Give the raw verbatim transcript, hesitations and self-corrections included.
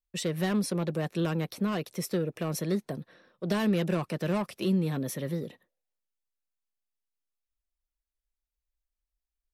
för sig vem som hade börjat langa knark till Stureplanseliten och därmed brakat rakt in i hennes revir.